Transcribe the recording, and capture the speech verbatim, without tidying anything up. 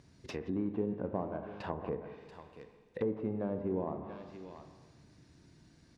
Legend of Honor, Tonkin, eighteen ninety-one.